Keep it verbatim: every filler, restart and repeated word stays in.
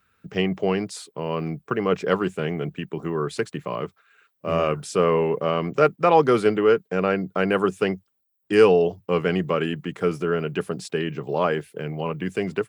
pain points on pretty much everything than people who are sixty-five. Uh, so um, that that all goes into it, and I I never think ill of anybody because they're in a different stage of life and want to do things differently.